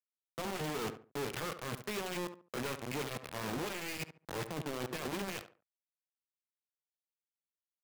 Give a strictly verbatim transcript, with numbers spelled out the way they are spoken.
someone who is, who is hurt our feelings or doesn't give us our way or something like that, we may